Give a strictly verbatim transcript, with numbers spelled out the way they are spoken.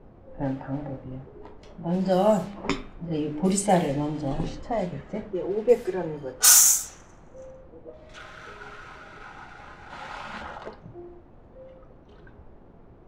그런 방법이야. 먼저 이제 이 보리쌀을 먼저 씻어야겠지? 이게 오백 그램이거든.